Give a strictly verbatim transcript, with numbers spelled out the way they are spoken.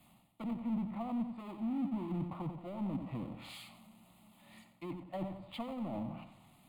But it can become so easily performative. It's external.